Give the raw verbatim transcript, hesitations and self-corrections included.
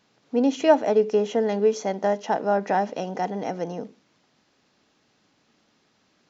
Ministry of Education Language Centre Chartwell Drive and Garden Avenue